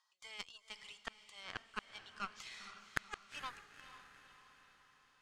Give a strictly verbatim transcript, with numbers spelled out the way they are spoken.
de integritate academică.